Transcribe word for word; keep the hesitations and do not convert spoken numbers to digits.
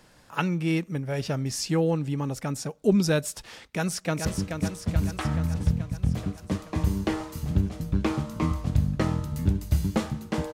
angeht, mit welcher Mission, wie man das Ganze umsetzt. Ganz, ganz, ganz, ganz, ganz, ganz, ganz, ganz, ganz, ganz, ganz, ganz.